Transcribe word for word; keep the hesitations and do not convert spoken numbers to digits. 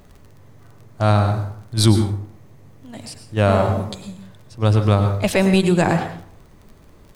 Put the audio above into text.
Ah, zoo. Nice. Ya. Oh, okay. Sebelah-sebelah. F and B juga ah.